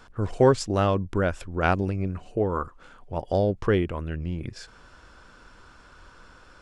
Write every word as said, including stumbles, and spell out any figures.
her hoarse, loud breath rattling in horror while all prayed on their knees.